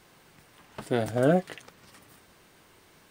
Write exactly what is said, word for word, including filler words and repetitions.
The heck?